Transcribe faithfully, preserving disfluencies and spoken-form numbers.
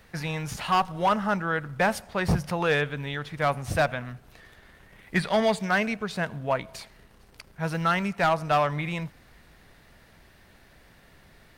Magazine's top one hundred best places to live in the year two thousand seven is almost ninety percent white, has a ninety thousand dollars median